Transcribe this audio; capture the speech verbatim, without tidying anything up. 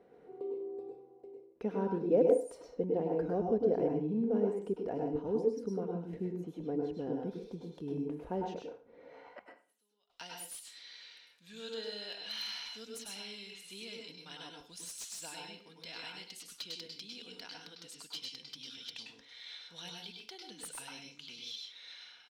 Gerade jetzt, wenn dein Körper dir einen Hinweis gibt, eine Pause zu machen, fühlt sich manchmal richtig gehend falsch an. Als würde, würden zwei Seelen in meiner Brust sein und der eine diskutiert in die und der andere diskutiert in die Richtung. Woran liegt denn das eigentlich?